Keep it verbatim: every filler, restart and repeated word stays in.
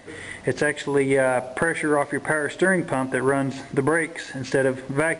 It's actually uh, pressure off your power steering pump that runs the brakes instead of vacuum.